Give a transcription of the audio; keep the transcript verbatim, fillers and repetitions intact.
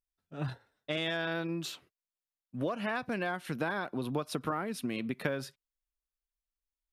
Uh. And what happened after that was what surprised me, because